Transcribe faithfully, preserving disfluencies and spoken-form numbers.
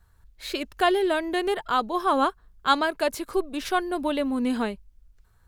শীতকালে লণ্ডনের আবহাওয়া আমার কাছে খুব বিষণ্ণ বলে মনে হয়।